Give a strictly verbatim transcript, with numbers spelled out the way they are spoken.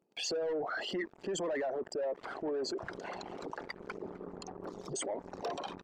So here, here's what I got hooked up. Where is it? This one.